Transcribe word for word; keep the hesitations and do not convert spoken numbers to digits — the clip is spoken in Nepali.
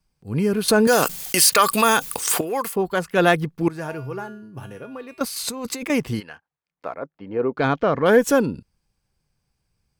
उनीहरूसँग स्टकमा फोर्ड फोकसका लागि पुर्जाहरू होलान् भनेर मैले त सोचेकै थिइनँ, तर तिनीहरू कहाँ त रहेछन्।